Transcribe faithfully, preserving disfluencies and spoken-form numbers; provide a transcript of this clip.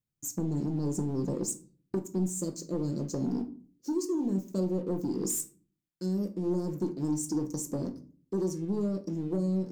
from my amazing readers. It's been such a wild journey. Here's one of my favorite reviews. I love the honesty of this book. It is real and raw